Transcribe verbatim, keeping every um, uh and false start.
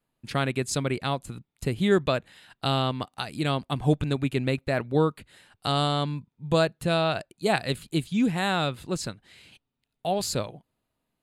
I'm trying to get somebody out to to here, but um, I, you know, I'm hoping that we can make that work. Um, but uh, yeah, if if you have, listen, also,